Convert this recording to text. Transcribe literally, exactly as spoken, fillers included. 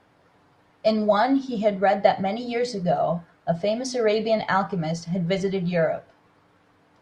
In one he had read that many years ago a famous Arabian alchemist had visited Europe.